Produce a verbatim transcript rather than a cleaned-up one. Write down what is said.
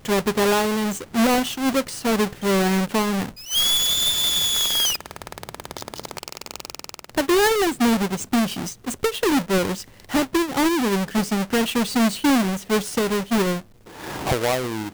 tropical islands lush with exotic flora and fauna. But the island's native species, especially birds, have been under increasing pressure since humans first settled here. Hawaii